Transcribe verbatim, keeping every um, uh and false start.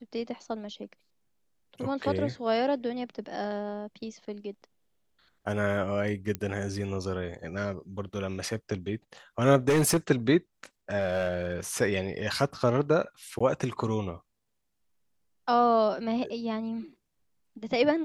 تبتدي تحصل مشاكل. طول ما الفترة اوكي. صغيرة الدنيا بتبقى peaceful جدا. انا اؤيد جدا هذه النظريه. انا برضو لما سبت البيت، وانا مبدئيا سبت البيت، آه س- يعني خدت قرار ده في وقت الكورونا. اه، ما هي يعني ده تقريبا